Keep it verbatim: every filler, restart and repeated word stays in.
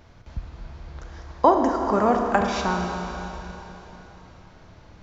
отдых курорт аршан